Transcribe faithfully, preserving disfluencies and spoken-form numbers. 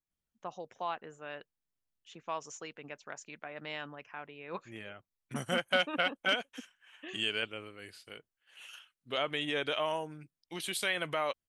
the whole plot is that she falls asleep and gets rescued by a man. Like, how do you? Yeah. Yeah, that doesn't make sense. But I mean, yeah, the um what you're saying about